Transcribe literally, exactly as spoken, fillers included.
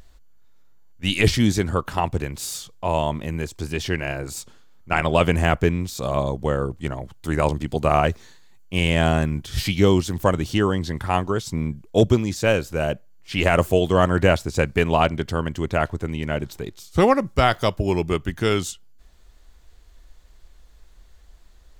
the issues in her competence um, in this position as nine eleven happens, uh, where, you know, three thousand people die. And she goes in front of the hearings in Congress and openly says that she had a folder on her desk that said Bin Laden determined to attack within the United States. So I want to back up a little bit because